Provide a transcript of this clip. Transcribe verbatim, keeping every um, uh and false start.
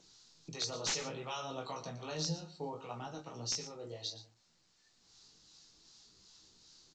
Des de la seva arribada a la cort anglesa fou aclamada per la seva bellesa.